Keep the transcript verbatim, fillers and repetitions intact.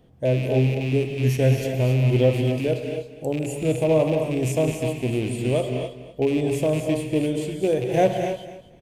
Yani o düşen çıkan grafikler, onun üstünde tamamen insan psikolojisi var. O insan psikolojisi de her